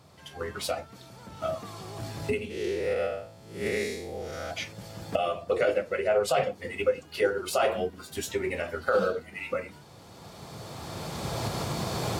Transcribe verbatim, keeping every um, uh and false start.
Riverside. Um, yeah. Um, because everybody had to recycle, and anybody who cared to recycle was just doing it under curb, and anybody